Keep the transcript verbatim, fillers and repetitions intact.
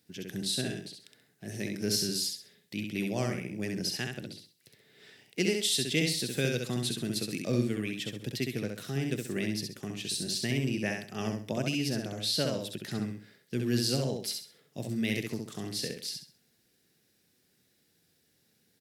which are concerned. I think this is deeply worrying when this happens. Illich suggests a further consequence of the overreach of a particular kind of forensic consciousness, namely that our bodies and ourselves become the result of medical concepts.